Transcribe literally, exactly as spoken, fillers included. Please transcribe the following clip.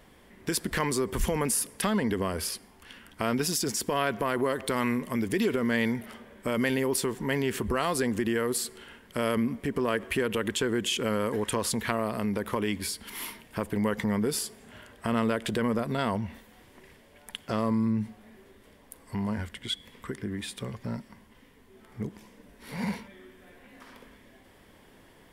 This becomes a performance timing device. And this is inspired by work done on the video domain, uh, mainly also mainly for browsing videos. Um, people like Pierre Dragicevich uh, or Thorsten Kara and their colleagues have been working on this. And I'd like to demo that now. Um, I might have to just quickly restart that. Nope.